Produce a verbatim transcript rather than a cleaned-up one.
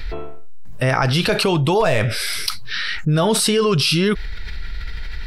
É, a dica que eu dou é não se iludir